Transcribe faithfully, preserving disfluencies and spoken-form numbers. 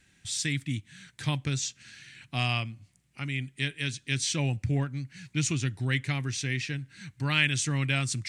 safety compass. Um, I mean, it, it's, it's so important. This was a great conversation. Brian has thrown down some